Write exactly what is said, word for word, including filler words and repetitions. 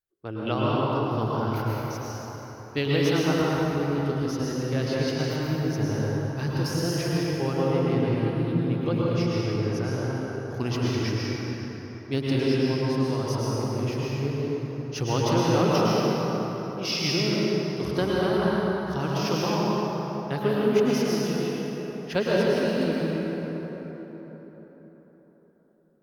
والله تا حرف نزد. ققلیس هم وقتی می‌بینه دو پسر دیگرش هیچ حرفی نمی‌زنن و حتی سرشون بالا نمیاره، این نگاهی بهشون نمی‌زنن، خونش به جوش میشه. میاد جلوی مرغزو با عصبانیت بهشون میگه شما چرا بلند شد؟ این شیره دختر من، خواهر شما، نکنه نمی‌شناسید. شاید از این